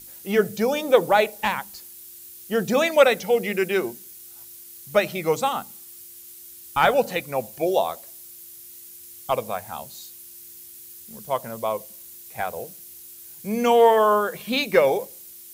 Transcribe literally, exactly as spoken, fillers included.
You're doing the right act. You're doing what I told you to do. But he goes on. I will take no bullock out of thy house. We're talking about cattle. Nor he goat